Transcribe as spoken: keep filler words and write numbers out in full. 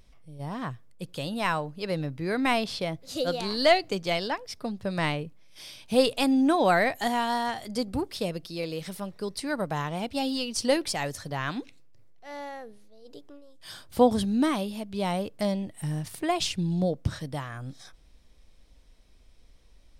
Ja, ik ken jou. Je bent mijn buurmeisje. Wat ja. leuk dat jij langskomt bij mij. Hey, en Noor, uh, dit boekje heb ik hier liggen van Cultuurbarbaren. Heb jij hier iets leuks uitgedaan? Uh, weet ik niet. Volgens mij heb jij een uh, flashmob gedaan.